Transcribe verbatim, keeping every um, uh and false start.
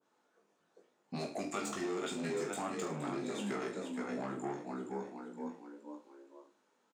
Mon compatriote n'était point homme à désespérer, on le voit, on le voit, on le voit, on le voit.